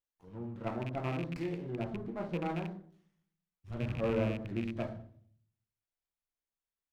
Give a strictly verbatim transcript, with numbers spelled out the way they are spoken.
con un Ramón Tamames que en las últimas semanas no ha dejado de dar entrevistas